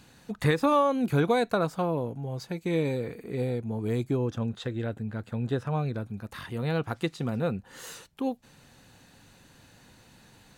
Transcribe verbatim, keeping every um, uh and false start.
대선 결과에 따라서 뭐 세계의 뭐 외교 정책이라든가 경제 상황이라든가 다 영향을 받겠지만은 또